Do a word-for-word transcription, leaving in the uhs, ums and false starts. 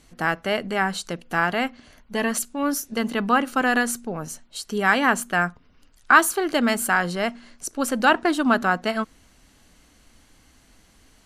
de așteptare, de răspuns, de întrebări fără răspuns. Știai asta? Astfel de mesaje, spuse doar pe jumătate,